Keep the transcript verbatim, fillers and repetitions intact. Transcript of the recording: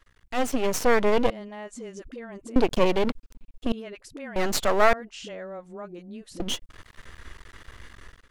As he asserted, and as his appearance indicated, he had experienced a large share of rugged usage.